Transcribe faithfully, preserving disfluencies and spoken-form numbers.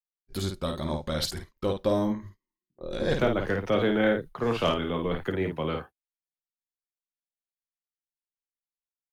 sitten aika nopeasti. Tota, ei tällä kertaa siinä ei Grosjeanilla ollut ehkä niin paljon